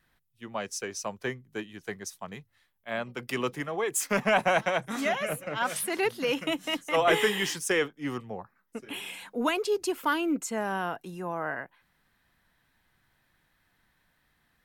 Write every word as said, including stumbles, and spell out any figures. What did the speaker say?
you might say something that you think is funny, and the guillotine awaits. Yes, absolutely. So I think you should say even more. When did you find uh, your